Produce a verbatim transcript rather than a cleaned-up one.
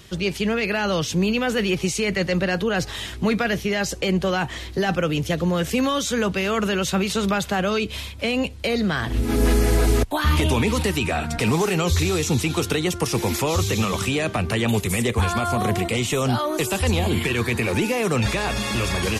diecinueve grados, mínimas de diecisiete, temperaturas muy parecidas en toda la provincia. Como decimos, lo peor de los avisos va a estar hoy en el mar. Que tu amigo te diga que el nuevo Renault Clio es un cinco estrellas por su confort, tecnología, pantalla multimedia con smartphone replication, está genial, pero que te lo diga Eurocar, los mayores